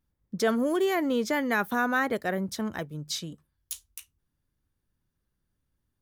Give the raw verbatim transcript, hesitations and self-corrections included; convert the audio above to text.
Jamhuriyar Nijar na fama da ƙarancin abinci.